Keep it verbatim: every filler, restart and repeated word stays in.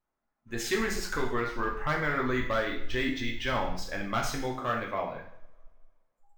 The series' covers were primarily by J G Jones and Massimo Carnevale.